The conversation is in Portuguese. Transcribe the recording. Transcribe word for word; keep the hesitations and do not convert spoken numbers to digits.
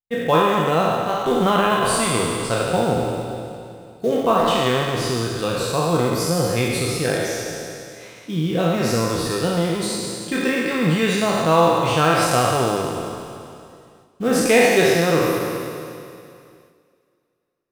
e pode ajudar a tornar ela possível. Sabe como? Compartilhando seus episódios favoritos nas redes sociais e avisando os seus amigos que o trinta e um dias de Natal já está rolando. Não esquece de assinar o